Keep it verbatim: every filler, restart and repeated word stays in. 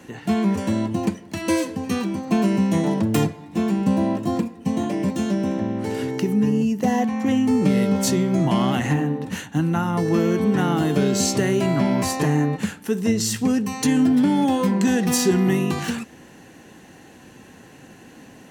Give me that ring into my hand, and I would neither stay nor stand, for this would do more good to me